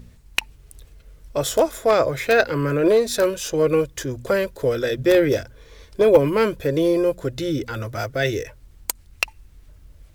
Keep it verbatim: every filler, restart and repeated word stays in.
Ɔsoafo a ɔhwɛ amanone nsɛm soɔ no tu kwan kɔ Liberia ne wɔn mampanin no kodii anɔbaabayɛ.